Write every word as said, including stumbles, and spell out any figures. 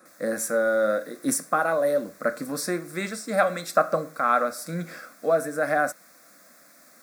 essa, esse paralelo, para que você veja se realmente está tão caro assim, ou às vezes a reação